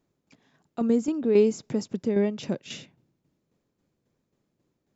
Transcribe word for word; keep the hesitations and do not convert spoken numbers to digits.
Amazing Grace Presbyterian Church